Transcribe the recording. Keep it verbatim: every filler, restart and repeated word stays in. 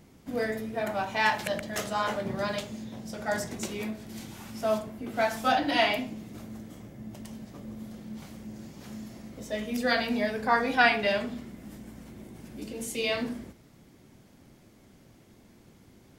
where you have a hat that turns on when you're running so cars can see you. So you press button A, you say he's running, you're the car behind him, you can see him.